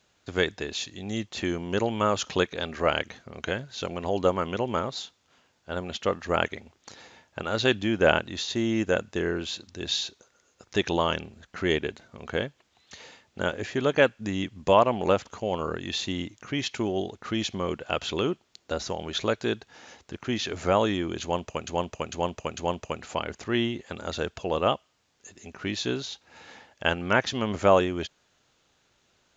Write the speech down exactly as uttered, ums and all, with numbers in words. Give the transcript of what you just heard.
activate this, you need to middle mouse click and drag. Okay, so I'm going to hold down my middle mouse and I'm going to start dragging. And as I do that, you see that there's this thick line created. Okay, now if you look at the bottom left corner, you see crease tool, crease mode absolute. That's the one we selected. The crease value is one point one point one point one point five three, and as I pull it up, it increases. And maximum value is